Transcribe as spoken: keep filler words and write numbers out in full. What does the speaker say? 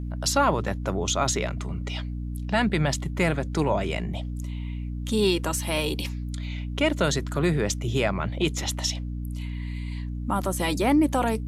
saavutettavuusasiantuntija. Lämpimästi tervetuloa, Jenni. Kiitos, Heidi. Kertoisitko lyhyesti hieman itsestäsi? Mä oon tosiaan Jenni Tori